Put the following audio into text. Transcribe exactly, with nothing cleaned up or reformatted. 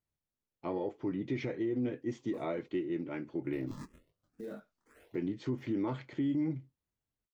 Aber auf politischer Ebene ist die AfD eben ein Problem. Ja. Wenn die zu viel Macht kriegen,